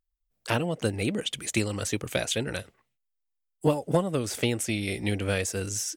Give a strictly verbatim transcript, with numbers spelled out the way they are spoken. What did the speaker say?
I don't want the neighbors to be stealing my super fast internet. Well, one of those fancy new devices